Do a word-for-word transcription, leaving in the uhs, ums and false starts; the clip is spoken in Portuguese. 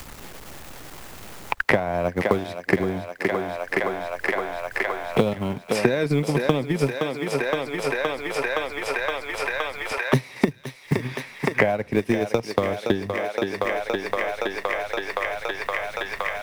Caraca, pode crer. Aham. Sério, você nunca botou na vida? Cara, queria ter essa sorte aí.